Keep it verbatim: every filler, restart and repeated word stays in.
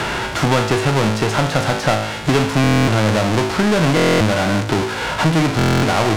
두 번째, 세 번째, 삼 차, 사 차 이런 분야상으로 풀려는 게 아닌가라는 또 한쪽의 분석이 나오고